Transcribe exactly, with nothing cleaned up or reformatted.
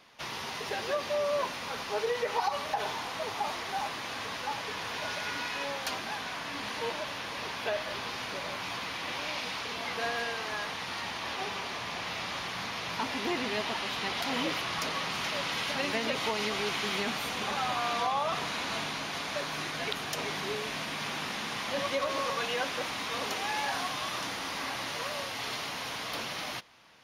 А куда ребята пошли? Далеко не будет идем. Девушка заболела.